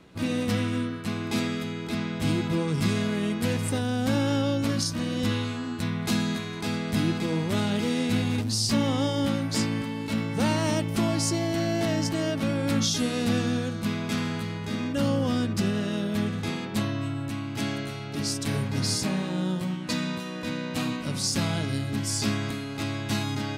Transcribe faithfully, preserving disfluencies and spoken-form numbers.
People hearing without listening, people writing songs that voices never shared. No one dared disturb the sound of silence.